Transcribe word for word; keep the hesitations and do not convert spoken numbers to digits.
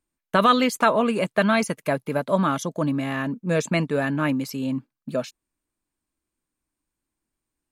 Tavallista oli, että naiset käyttivät omaa sukunimeään myös mentyään naimisiin, jos